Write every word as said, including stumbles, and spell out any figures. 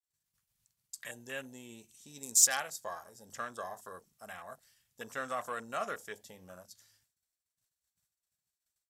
and then the heating satisfies and turns off for an hour, then turns on for another fifteen minutes.